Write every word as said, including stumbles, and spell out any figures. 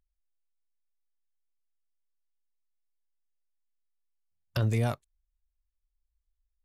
And the app